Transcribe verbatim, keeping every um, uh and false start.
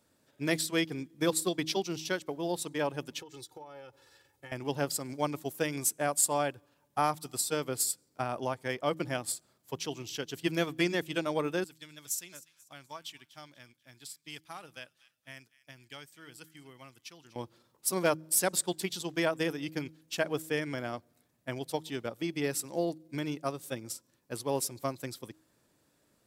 next week, and there'll still be children's church, but we'll also be able to have the children's choir, and we'll have some wonderful things outside after the service, uh, like a open house for children's church. If you've never been there, if you don't know what it is, if you've never seen it, I invite you to come and, and just be a part of that and, and go through as if you were one of the children. Or some of our Sabbath school teachers will be out there that you can chat with them, and, our, and we'll talk to you about V B S and all many other things, as well as some fun things for the